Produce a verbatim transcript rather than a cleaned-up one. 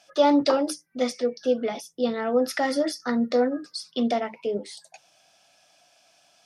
Té entorns destructibles i, en alguns casos, entorns interactius.